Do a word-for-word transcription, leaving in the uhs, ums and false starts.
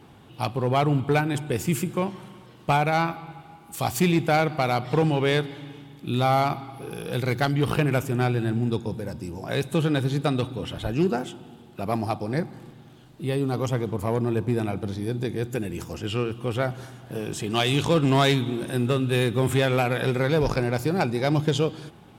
aprobar un plan específico para facilitar, para promover la, el recambio generacional en el mundo cooperativo. A esto se necesitan dos cosas: ayudas, las vamos a poner, y hay una cosa que por favor no le pidan al presidente, que es tener hijos. Eso es cosa, eh, si no hay hijos no hay en dónde confiar la, el relevo generacional, digamos que eso